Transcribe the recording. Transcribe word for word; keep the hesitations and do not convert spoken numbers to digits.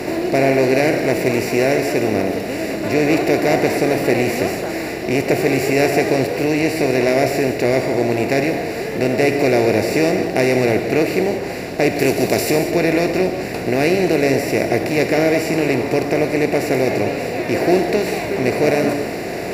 para lograr la felicidad del ser humano. Yo he visto acá personas felices y esta felicidad se construye sobre la base de un trabajo comunitario donde hay colaboración, hay amor al prójimo, hay preocupación por el otro, no hay indolencia. Aquí a cada vecino le importa lo que le pasa al otro y juntos mejoran